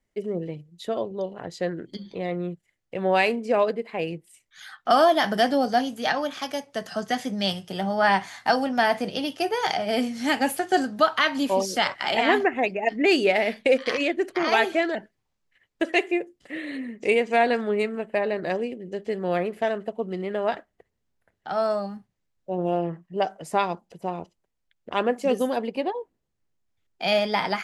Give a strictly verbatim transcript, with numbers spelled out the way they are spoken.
بإذن الله إن شاء الله، عشان يعني المواعيد دي عقدة حياتي. اه لا بجد والله، دي اول حاجه ت- تحطها في دماغك، اللي هو اول ما تنقلي كده غسالة الاطباق قبلي في اه، الشقه يعني. أهم حاجة قبلية هي تدخل اي. وبعد كده أنا. هي فعلا مهمة فعلا قوي، بالذات المواعين فعلا بتاخد مننا وقت. اه. آه لا، صعب صعب. عملتي بس عزومة قبل كده؟ آه لا لا